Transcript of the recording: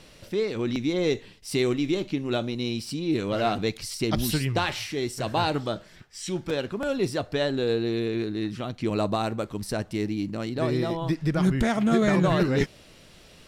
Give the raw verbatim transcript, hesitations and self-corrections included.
fait. Olivier, c'est Olivier qui nous l'a mené ici, voilà, avec ses Absolument. moustaches et sa barbe. Super, comment on les appelle, les, les gens qui ont la barbe comme ça, Thierry? Non, il a, des, il a... des, des barbus. Le Père Noël. Le Père Noël.